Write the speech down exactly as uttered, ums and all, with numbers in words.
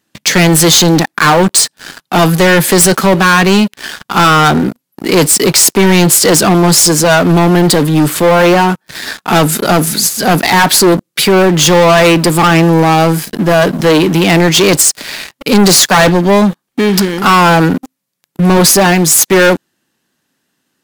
transitioned out of their physical body. Um, it's experienced as almost as a moment of euphoria, of of of absolute pure joy, divine love, the the the energy. It's indescribable. Mm-hmm. Um, most times, spirit